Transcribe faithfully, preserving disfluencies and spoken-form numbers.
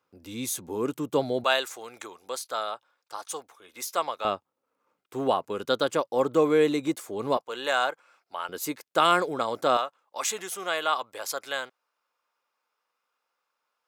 दिसभर तूं तो मोबायल फोन घेवन बसता ताचो भंय दिसता म्हाका. तूं वापरता ताच्या अर्दो वेळ लेगीत फोन वापरल्यार मानसीक ताण उणावता अशें दिसून आयलां अभ्यासांतल्यान.